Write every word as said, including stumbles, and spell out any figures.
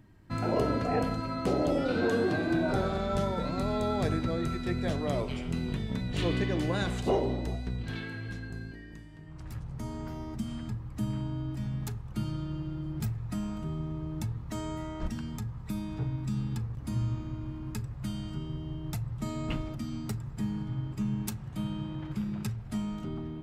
Oh, I didn't know you could take that route. So take a left.